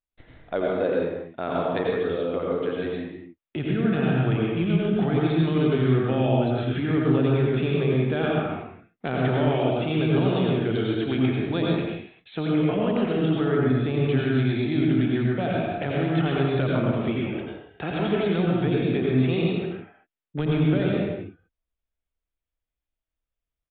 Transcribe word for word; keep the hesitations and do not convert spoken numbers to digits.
I would say, um, papers of coaching. If you're an athlete, you know the greatest motivator of all is the fear of letting your teammates down. After all, the team is only as good as its weakest link, so you owe it to those wearing the same jersey as you to be your best every time you step on the field. That's why there's no vape in the team. When you vape,